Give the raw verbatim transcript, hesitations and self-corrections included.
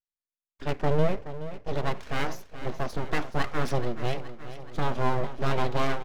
Très connu, il retrace, de façon parfois enjolivée, son rôle dans la guerre